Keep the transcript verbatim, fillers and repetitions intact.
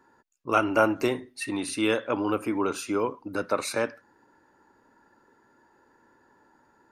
L'andante s'inicia amb una figuració de tercet.